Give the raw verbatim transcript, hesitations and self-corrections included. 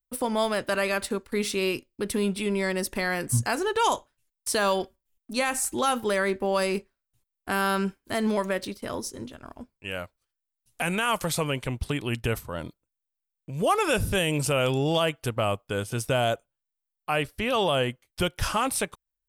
beautiful moment that I got to appreciate between Junior and his parents as an adult. So yes, love Larry Boy, um, and more VeggieTales in general. Yeah. And now for something completely different. One of the things that I liked about this is that I feel like the consequence